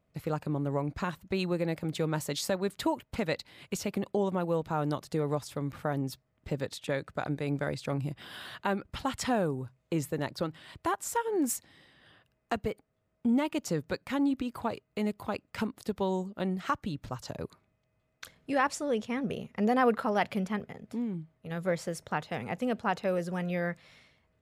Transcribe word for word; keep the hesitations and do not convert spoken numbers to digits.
I feel like I'm on the wrong path. B, we're going to come to your message. So we've talked pivot. It's taken all of my willpower not to do a Ross from Friends pivot joke, but I'm being very strong here. Um, plateau is the next one. That sounds a bit negative, but can you be quite in a quite comfortable and happy plateau? You absolutely can be. And then I would call that contentment, mm. you know, versus plateauing. I think a plateau is when you're